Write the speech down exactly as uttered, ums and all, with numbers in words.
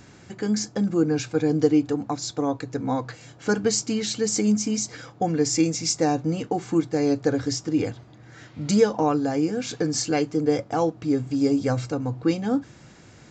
inwoners verhinder het om afsprake te maak vir bestuurslisensies, om lisensies te hernie of voertuie te registreer. D A-leiers, insluitende L P W Jafta Mokoena,